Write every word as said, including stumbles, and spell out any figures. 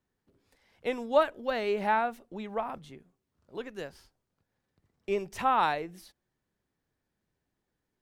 In what way have we robbed you? Look at this. In tithes